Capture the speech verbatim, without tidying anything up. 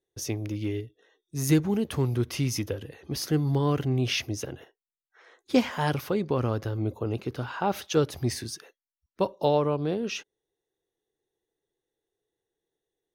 سیم دیگه زبون تند و تیزی داره، مثل مار نیش میزنه. یه حرفایی بار آدم میکنه که تا هفت جات میسوزه. با آرامش